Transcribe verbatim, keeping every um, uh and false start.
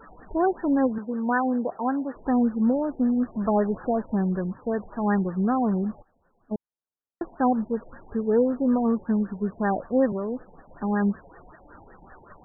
Person's mind understands more things by research and third kind of knowledge, and is subject to those emotions which are evil and